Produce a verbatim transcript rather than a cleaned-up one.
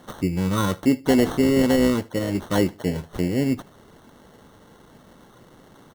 Sì, ma tutte le sere, ok, fai te, sì.